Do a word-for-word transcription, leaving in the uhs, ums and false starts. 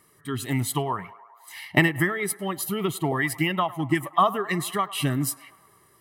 characters in the story. And at various points through the stories, Gandalf will give other instructions